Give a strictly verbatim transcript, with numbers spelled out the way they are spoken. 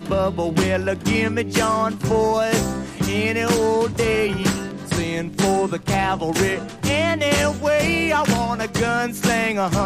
Bubba Wheeler, give me John Ford. Any old day, send for the cavalry. Anyway, I want a gunslinger.